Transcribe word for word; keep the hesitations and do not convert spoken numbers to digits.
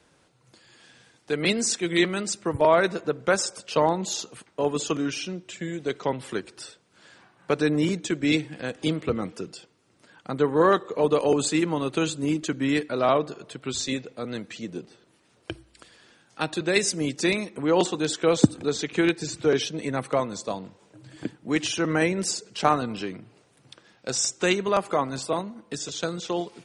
The Minsk agreements provide the best chance of a solution to the conflict, but they need to be uh, implemented. And the work of the O S C E monitors need to be allowed to proceed unimpeded. At today's meeting, we also discussed the security situation in Afghanistan, which remains challenging. A stable Afghanistan is essential